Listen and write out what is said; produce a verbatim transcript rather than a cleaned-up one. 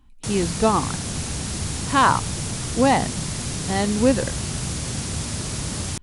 He is gone. How? When? And whither?